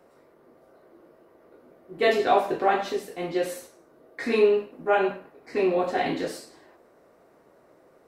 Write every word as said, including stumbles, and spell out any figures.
get it off the branches and just clean, run clean water and just